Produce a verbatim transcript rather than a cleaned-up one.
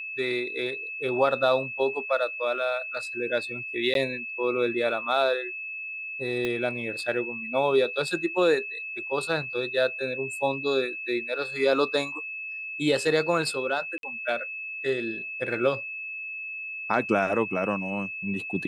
de, eh, he guardado un poco para todas la- las celebraciones que vienen, todo lo del Día de la Madre, eh, el aniversario con mi novia, todo ese tipo de, de- de cosas. Entonces ya tener un fondo de, de dinero, eso ya lo tengo. Y ya sería con el sobrante comprar el, el reloj. Ah, claro, claro, no, indiscutible.